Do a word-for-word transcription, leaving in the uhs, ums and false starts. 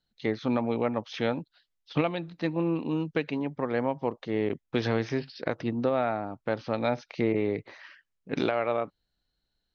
que es una muy buena opción. Solamente tengo un, un pequeño problema porque pues a veces atiendo a personas que la verdad